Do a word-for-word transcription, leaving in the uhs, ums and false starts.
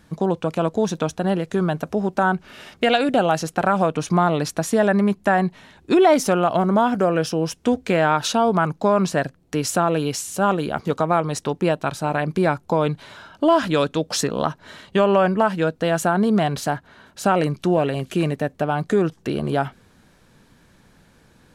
Kuluttua kello kuusitoista neljäkymmentä puhutaan vielä yhdenlaisesta rahoitusmallista. Siellä nimittäin yleisöllä on mahdollisuus tukea Schauman konserttisalia, joka valmistuu Pietarsaareen piakkoin, lahjoituksilla, jolloin lahjoittaja saa nimensä salin tuoliin kiinnitettävään kylttiin ja